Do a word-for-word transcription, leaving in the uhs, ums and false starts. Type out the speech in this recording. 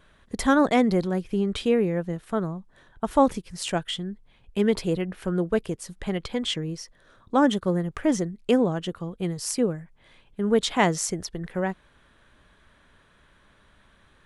The tunnel ended like the interior of a funnel, a faulty construction, imitated from the wickets of penitentiaries, logical in a prison, illogical in a sewer, and which has since been corrected.